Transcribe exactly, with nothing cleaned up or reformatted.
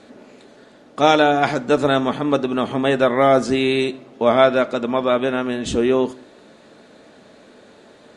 قال حدثنا محمد بن حميد الرازي وهذا قد مضى بنا من شيوخ